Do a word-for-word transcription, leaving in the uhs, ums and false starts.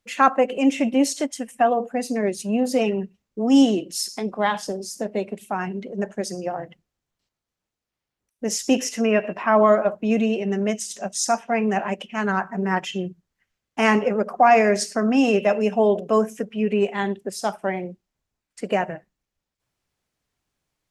Chopik introduced it to fellow prisoners using weeds and grasses that they could find in the prison yard. This speaks to me of the power of beauty in the midst of suffering that I cannot imagine. And it requires for me that we hold both the beauty and the suffering together.